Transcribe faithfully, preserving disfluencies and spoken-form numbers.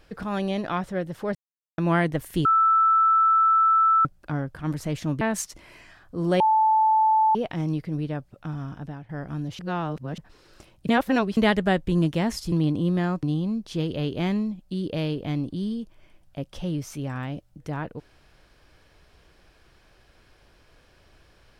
Calling in, author of the fourth memoir, The Field. Our conversational guest, Leigh, and you can read up uh, about her on the show. Now, if you know, we can chat about being a guest. You can me an email, Janine, J A N E A N E, at K U C I dot org.